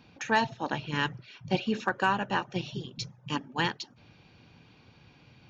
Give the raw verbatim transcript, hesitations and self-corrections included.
dreadful to him that he forgot about the heat and went